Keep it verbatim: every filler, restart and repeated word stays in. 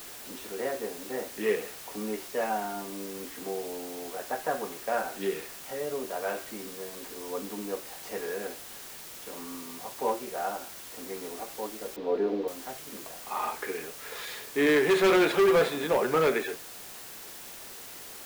진출을 해야 되는데 예. 국내 시장 규모가 작다 보니까 예. 해외로 나갈 수 있는 그 원동력 자체를 좀 확보하기가 경쟁력을 확보하기가 좀 어려운 건 사실입니다. 아 그래요? 이 회사를 설립하신 지는 얼마나 되셨죠?